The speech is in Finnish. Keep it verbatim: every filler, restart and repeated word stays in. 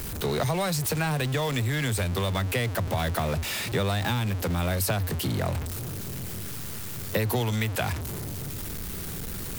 Haluaisitko nähdä Jouni Hynysen tulevan keikkapaikalle jollain äänettömällä sähkökiijalla? Ei kuulu mitään.